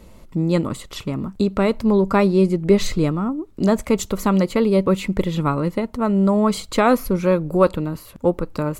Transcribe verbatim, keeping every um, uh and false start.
не носят шлема. И поэтому Лука ездит без шлема. Надо сказать, что в самом начале я очень переживала из-за этого, но сейчас уже год у нас опыта